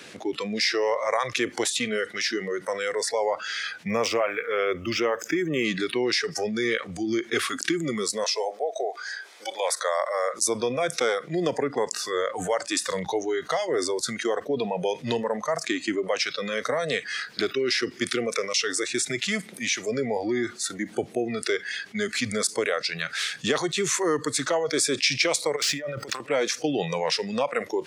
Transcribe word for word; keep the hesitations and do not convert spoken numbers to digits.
Тому що ранки постійно, як ми чуємо від пана Ярослава, на жаль, дуже активні. І для того, щоб вони були ефективними з нашого боку, будь ласка, задонатьте, ну, наприклад, вартість ранкової кави за оцим ку ар кодом або номером картки, який ви бачите на екрані, для того, щоб підтримати наших захисників і щоб вони могли собі поповнити необхідне спорядження. Я хотів поцікавитися, чи часто росіяни потрапляють в полон на вашому напрямку?